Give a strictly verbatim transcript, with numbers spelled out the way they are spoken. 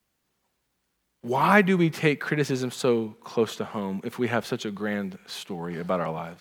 Why do we take criticism so close to home if we have such a grand story about our lives?